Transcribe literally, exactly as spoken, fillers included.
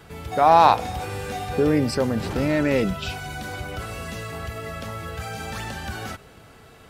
Stop doing so much damage.